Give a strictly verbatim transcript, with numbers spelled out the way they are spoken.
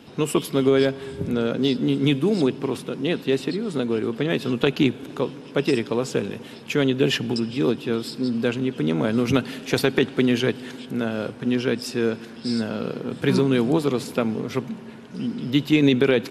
Ну, собственно говоря, не, не, не думают просто. Нет, я серьезно говорю, вы понимаете, ну такие потери колоссальные. Что они дальше будут делать, я даже не понимаю. Нужно сейчас опять понижать, понижать призывной возраст, там, чтобы детей набирать.